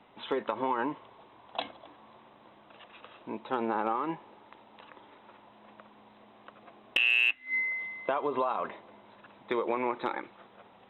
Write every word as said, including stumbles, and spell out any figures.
straight the horn and turn that on. That was loud. Do it one more time.